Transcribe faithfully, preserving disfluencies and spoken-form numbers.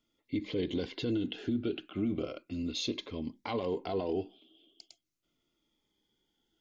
He played Lieutenant Hubert Gruber in the sitcom 'Allo 'Allo!